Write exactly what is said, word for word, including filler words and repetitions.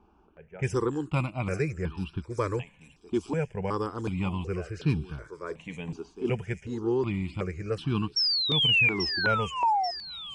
que se remontan a la Ley de Ajuste Cubano, que fue aprobada a mediados de los sesenta. El objetivo de esa legislación fue ofrecer a los cubanos